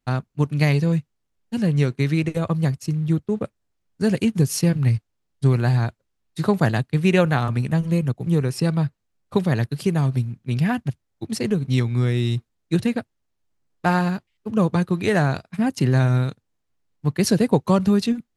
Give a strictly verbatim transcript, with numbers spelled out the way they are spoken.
à, một ngày thôi, rất là nhiều cái video âm nhạc trên YouTube ạ, rất là ít lượt xem này, rồi là chứ không phải là cái video nào mình đăng lên nó cũng nhiều lượt xem mà, không phải là cứ khi nào mình mình hát là cũng sẽ được nhiều người yêu thích ạ. Ba lúc đầu ba cứ nghĩ là hát chỉ là một cái sở thích của con thôi chứ.